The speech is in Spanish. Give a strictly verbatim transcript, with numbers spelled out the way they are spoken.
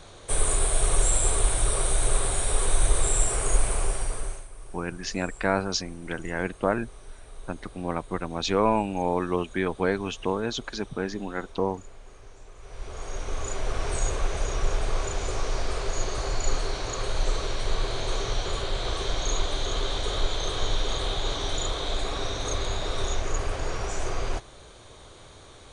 Poder diseñar casas en realidad virtual, tanto como la programación o los videojuegos, todo eso que se puede simular todo.